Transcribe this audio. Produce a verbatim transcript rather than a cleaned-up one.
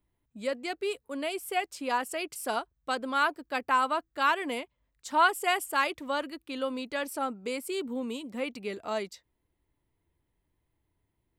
यद्यपि उन्नैस सए छियासठि सँ पद्माक कटावक कारणेँ छओ सए साठि वर्ग किलोमीटरसँ बेसी भूमि घटि गेल अछि।